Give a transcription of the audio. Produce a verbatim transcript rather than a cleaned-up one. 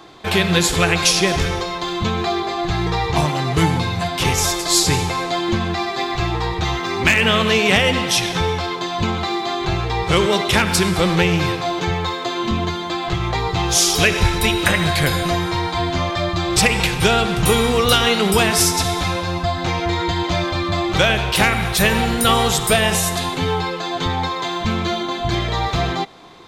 In this flagship on a moon-kissed sea, man on the edge who will captain for me. Slip the anchor, take the blue line west. The captain knows best.